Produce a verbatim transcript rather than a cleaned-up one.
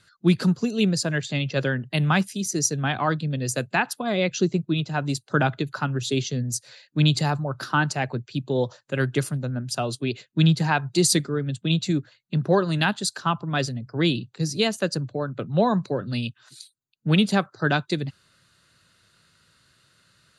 we completely misunderstand each other. And, and my thesis and my argument is that that's why I actually think we need to have these productive conversations. We need to have more contact with people that are different than themselves. We we need to have disagreements. We need to, importantly, not just compromise and agree, because yes, that's important, but more importantly, we need to have productive and